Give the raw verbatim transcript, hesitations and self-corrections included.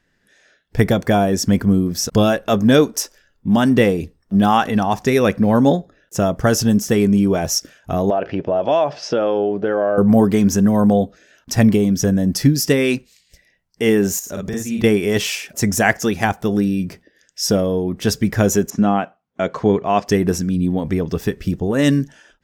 Pick up guys, make moves. But of note, Monday, not an off day like normal. It's uh, President's Day in the U S. Uh, a lot of people have off, so there are more games than normal, ten games. And then Tuesday is a busy day-ish. It's exactly half the league. So just because it's not a quote off day doesn't mean you won't be able to fit people in.